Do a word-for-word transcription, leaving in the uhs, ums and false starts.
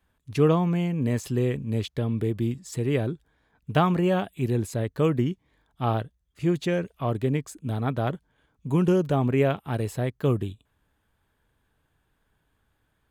ᱡᱚᱲᱟᱣ ᱢᱮ Nestle Nestum baby cereal ᱫᱟᱢ ᱨᱮᱭᱟᱜ ᱤᱨᱟᱹᱞ ᱥᱟᱭ ᱠᱟᱹᱣᱰᱤ ᱟᱨ ᱯᱷᱤᱣᱪᱟᱨ ᱚᱨᱜᱮᱱᱤᱠᱥ ᱫᱟᱱᱟᱫᱟᱨ ᱜᱩᱰᱟᱹ ᱫᱟᱢ ᱨᱮᱭᱟᱜ ᱟᱨᱮᱥᱟᱭ ᱠᱟᱹᱣᱰᱤ ᱾